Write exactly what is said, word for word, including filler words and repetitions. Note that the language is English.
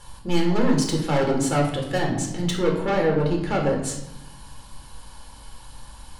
Man learns to fight in self-defense and to acquire what he covets.